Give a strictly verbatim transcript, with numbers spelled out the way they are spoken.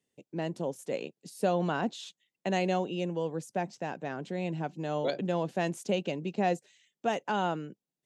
mental state so much. And I know Ian will respect that boundary and have no, right. no offense taken because, but, um,